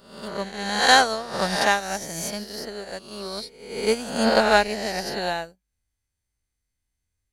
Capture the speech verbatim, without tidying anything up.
complementado con charlas en centros educativos de distintos barrios de la ciudad.